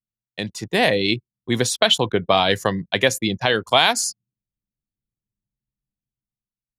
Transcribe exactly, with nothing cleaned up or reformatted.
And today, we have a special goodbye from, I guess, the entire class.